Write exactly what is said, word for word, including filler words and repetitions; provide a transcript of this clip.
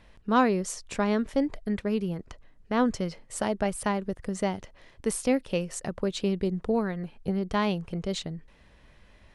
Marius, triumphant and radiant, mounted side by side with Cosette the staircase up which he had been borne in a dying condition.